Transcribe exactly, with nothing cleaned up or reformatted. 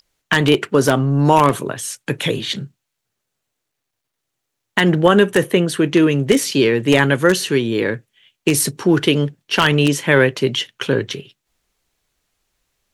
and it was a marvelous occasion. And one of the things we're doing this year, the anniversary year, is supporting Chinese heritage clergy.